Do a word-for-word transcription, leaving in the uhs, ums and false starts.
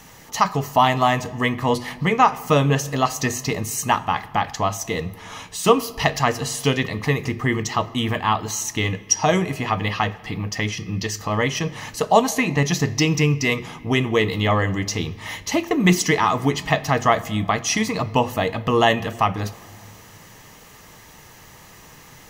tackle fine lines, wrinkles, bring that firmness, elasticity and snapback back to our skin. Some peptides are studied and clinically proven to help even out the skin tone if you have any hyperpigmentation and discoloration. So honestly, they're just a ding ding ding win-win in your own routine. Take the mystery out of which peptide's right for you by choosing a buffet, a blend of fabulous